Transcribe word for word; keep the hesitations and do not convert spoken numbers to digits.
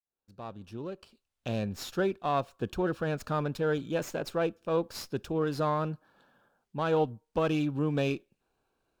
Bobby Julich, and straight off the Tour de France commentary, yes, that's right, folks, the tour is on. My old buddy, roommate,